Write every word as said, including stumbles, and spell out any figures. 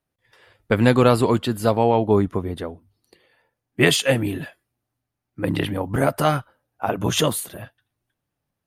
"Pewnego razu ojciec zawołał go i powiedział: „Wiesz, Emil, będziesz miał brata albo siostrę."